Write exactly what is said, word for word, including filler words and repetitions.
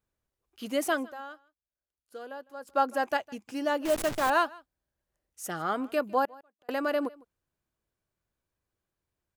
कितें सांगता? चलत वचपाक जाता इतली लागीं आसा शाळा? सामकें बरें पडटलें मरे म्हूण.